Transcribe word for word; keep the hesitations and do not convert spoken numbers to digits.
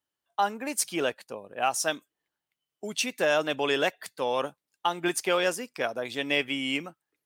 anglický lektor. Já jsem učitel neboli lektor anglického jazyka, takže nevím,